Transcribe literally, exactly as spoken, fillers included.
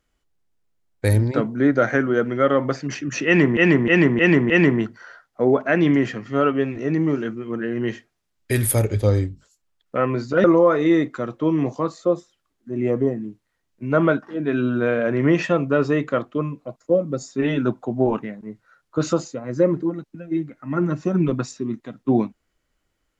فاهمني؟ طب ليه؟ ده حلو يا ابني، جرب. بس مش مش انمي انمي انمي انمي انمي هو انيميشن. في فرق بين الانمي والإب- والانيميشن. ايه الفرق طيب؟ فاهم ازاي؟ اللي هو ايه، كرتون مخصص للياباني. انما ال- الانيميشن ده زي كرتون اطفال بس ايه للكبار يعني. قصص يعني زي ما تقول لك كده ايه، عملنا فيلم بس بالكرتون.